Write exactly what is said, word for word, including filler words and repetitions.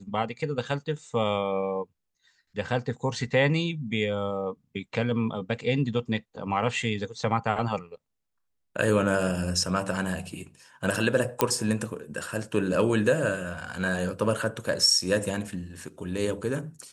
بعد كده دخلت في آه، دخلت في كورس تاني بي- آه، بيتكلم باك اند دوت نت. ما اعرفش اذا كنت سمعت عنها ولا لا. ايوه، انا سمعت عنها اكيد. انا خلي بالك الكورس اللي انت دخلته الاول ده، انا يعتبر خدته كاساسيات يعني في ال- في الكليه وكده.